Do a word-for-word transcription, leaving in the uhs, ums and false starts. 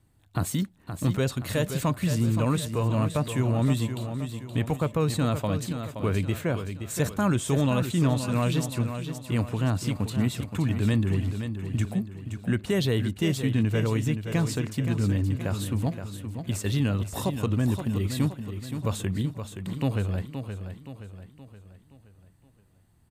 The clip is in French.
Ainsi, Ainsi, on peut être créatif peut être en cuisine, créatif dans le sport, dans, dans la peinture ou en musique. Ou en musique. Mais pourquoi pas aussi en informatique ou avec des fleurs. Certains le seront dans la finance et dans la gestion. Et on pourrait ainsi continuer sur tous les domaines de la vie. Du coup, le piège à éviter est celui de ne valoriser qu'un seul type de domaine, car souvent, il s'agit de notre propre domaine de prédilection, voire celui dont on rêverait.